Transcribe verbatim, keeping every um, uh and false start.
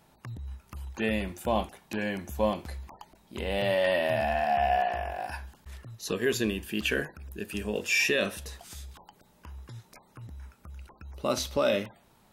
Dame Funk, Dame Funk. Yeah. So here's a neat feature. If you hold Shift plus play,